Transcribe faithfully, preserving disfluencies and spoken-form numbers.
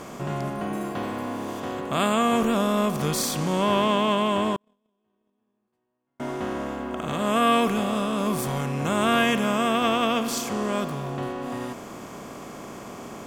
Out of the smoke, out of a night of struggle,